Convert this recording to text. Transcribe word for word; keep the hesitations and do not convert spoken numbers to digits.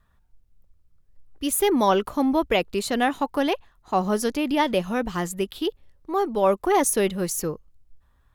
পিছে মলখম্ব প্ৰেক্টিশ্যনাৰসকলে সহজতে দিয়া দেহৰ ভাঁজ দেখি মই বৰকৈ আচৰিত হৈছোঁ!